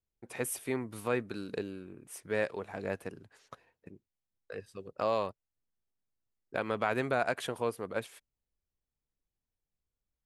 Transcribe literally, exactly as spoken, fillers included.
تحس فيهم بفايب ال- السباق والحاجات ال... ال- الإصابات. اه. لما بعدين بقى اكشن خالص، ما بقاش في...